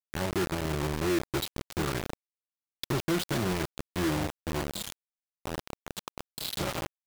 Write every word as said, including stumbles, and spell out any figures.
how they're going to remove this material. So the first thing we have to do is uh, set up